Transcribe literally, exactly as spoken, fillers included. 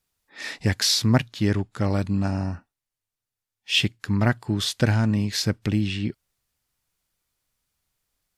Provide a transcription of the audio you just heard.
Jak smrti ruka ledná, šik mraků strhaných se plíží.